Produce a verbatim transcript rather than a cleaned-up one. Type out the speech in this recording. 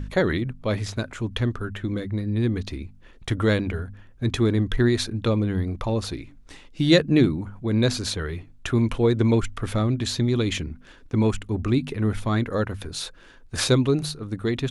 carried by his natural temper to magnanimity, to grandeur, and to an imperious and domineering policy. He yet knew, when necessary, to employ the most profound dissimulation, the most oblique and refined artifice, the semblance of the greatest